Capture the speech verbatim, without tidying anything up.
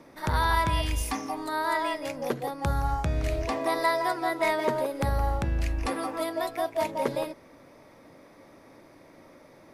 Hari